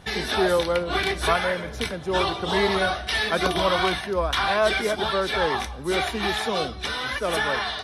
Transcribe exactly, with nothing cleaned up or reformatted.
Still, my name is Chicken George, the comedian. I just want to wish you a happy, happy birthday. We'll see you soon. Celebrate.